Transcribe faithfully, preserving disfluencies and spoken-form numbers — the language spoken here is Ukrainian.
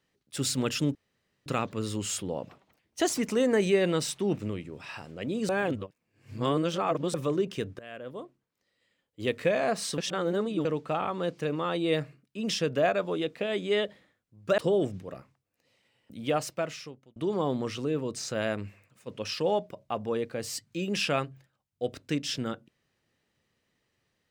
цю смачну трапезу слова. Ця світлина є наступною. На ній жарбо велике дерево, яке священними руками тримає інше дерево, яке є без стовбура. Я спершу подумав, можливо, це фотошоп або якась інша оптична